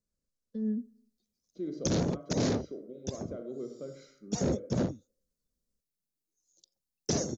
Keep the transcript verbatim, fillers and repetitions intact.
嗯，这个小红花整个手工的话，价格会翻十倍。